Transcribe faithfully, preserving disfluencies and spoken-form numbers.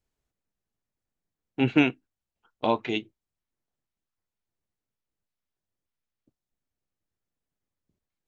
Ujú. Ok.